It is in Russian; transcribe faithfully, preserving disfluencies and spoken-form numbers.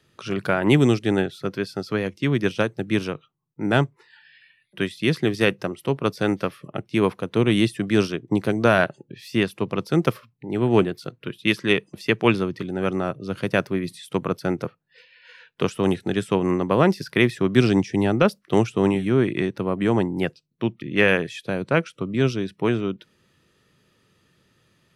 кошелька, они вынуждены, соответственно, свои активы держать на биржах, да. То есть если взять там сто процентов активов, которые есть у биржи, никогда все сто процентов не выводятся. То есть если все пользователи, наверное, захотят вывести сто процентов, то, что у них нарисовано на балансе, скорее всего, биржа ничего не отдаст, потому что у нее этого объема нет. Тут я считаю так, что биржа использует